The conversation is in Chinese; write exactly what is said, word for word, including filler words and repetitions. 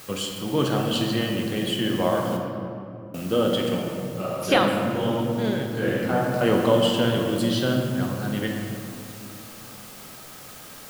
有足够长的时间，你可以去玩很同的这种呃项目。嗯，对，它它有高山，有落基山，然后它那边